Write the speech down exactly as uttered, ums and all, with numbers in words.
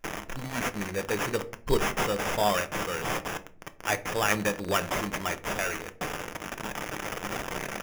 that I should have put the car at first. I climbed at once into my chariot.